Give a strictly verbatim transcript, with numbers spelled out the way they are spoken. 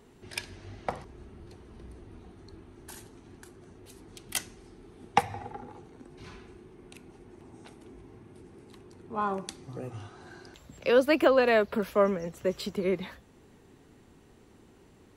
Wow. Right. It was like a little performance that you did.